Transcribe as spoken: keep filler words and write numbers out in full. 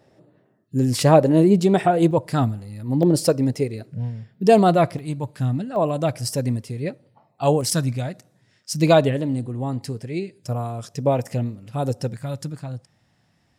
للشهاده لانه يجي معها اي بوك كامل يعني من ضمن ستادي ماتيريال. بدل ما اذاكر اي بوك كامل لا والله ذاكر ستادي ماتيريال او ستادي جايد. ستادي جايد يعلمني يقول واحد اثنين ثلاثة ترى اختبار يتكلم هذا التوبيك هذا التوبيك هذا